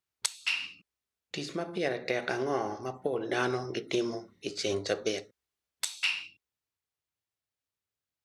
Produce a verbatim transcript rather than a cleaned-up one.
Tic ma pire tek angö ma pol dano gitimo ï ceng cabit?